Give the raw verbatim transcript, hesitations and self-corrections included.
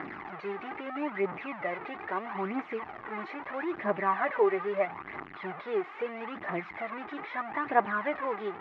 GDP में वृद्धि दर के कम होने से मुझे थोड़ी घबराहट हो रही है, क्योंकि इससे मेरी खर्च करने की क्षमता प्रभावित होगी।